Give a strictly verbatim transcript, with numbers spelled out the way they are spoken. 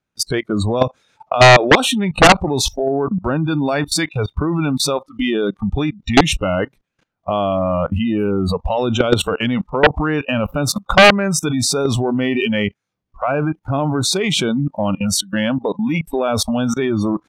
take as well. Uh, Washington Capitals forward Brendan Leipzig has proven himself to be a complete douchebag. Uh, he has apologized for inappropriate and offensive comments that he says were made in a private conversation on Instagram, but leaked last Wednesday as a